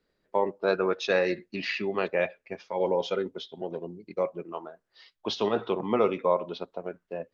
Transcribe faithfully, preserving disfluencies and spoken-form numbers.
ponte dove c'è il, il fiume che, che è favoloso, era in questo modo, non mi ricordo il nome. In questo momento non me lo ricordo esattamente